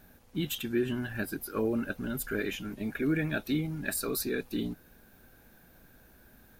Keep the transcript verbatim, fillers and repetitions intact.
Each division has its own administration, including a dean, associate dean.